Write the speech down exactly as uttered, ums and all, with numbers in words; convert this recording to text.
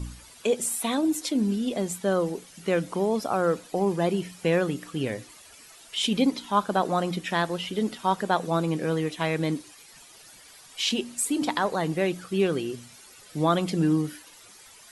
It sounds to me as though their goals are already fairly clear. She didn't talk about wanting to travel. She didn't talk about wanting an early retirement. She seemed to outline very clearly wanting to move